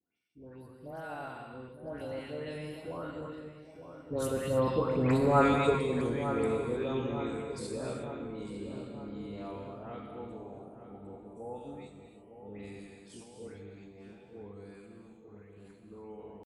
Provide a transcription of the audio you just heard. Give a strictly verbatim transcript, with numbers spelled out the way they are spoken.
Me gusta, me gusta leer de vez en cuando, sobre todo porque es un hábito que lo heredé de la universidad y, y ahora como, como hobby me es súper genial poder, por ejemplo,